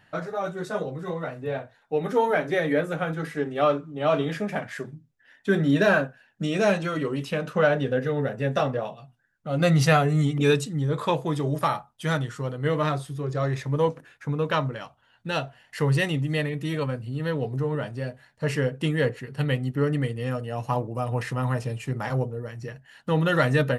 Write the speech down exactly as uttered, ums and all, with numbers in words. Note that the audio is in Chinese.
要知道，就像我们这种软件，我们这种软件原则上就是你要你要零生产事故，就你一旦你一旦就有一天突然你的这种软件当掉了啊，那你想想你你的你的客户就无法，就像你说的，没有办法去做交易，什么都什么都干不了。那首先你面临第一个问题，因为我们这种软件它是订阅制，它每你比如你每年要你要花五万或十万块钱去买我们的软件，那我们的软件本